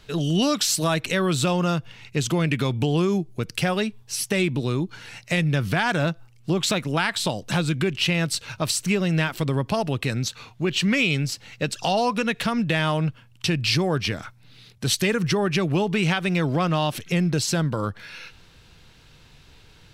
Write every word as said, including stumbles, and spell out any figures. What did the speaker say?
It looks like Arizona is going to go blue with Kelly, stay blue, and Nevada looks like Laxalt has a good chance of stealing that for the Republicans, which means it's all going to come down to Georgia. The state of Georgia will be having a runoff in December.